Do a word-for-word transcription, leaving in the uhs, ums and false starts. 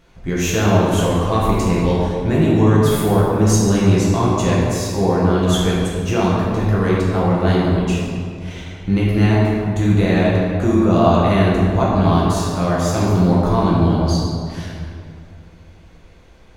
your shelves or coffee table. Many words for miscellaneous objects or nondescript junk decorate our language. Knick-knack, doodad, goo-gaw, and whatnot are some of the more common ones.